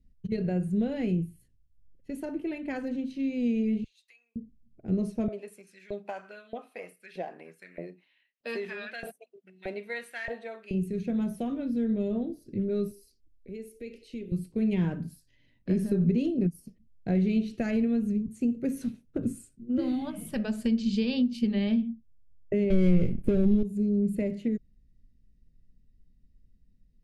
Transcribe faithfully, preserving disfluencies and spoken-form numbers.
Dia das Mães, você sabe que lá em casa a gente, a gente tem a nossa família assim, se juntar dá uma festa já, né? Você, você junta Aham. assim, no aniversário de alguém, se eu chamar só meus irmãos e meus respectivos cunhados e Aham. sobrinhos, a gente tá aí umas vinte e cinco pessoas. Nossa, é bastante gente, né? É, estamos em sete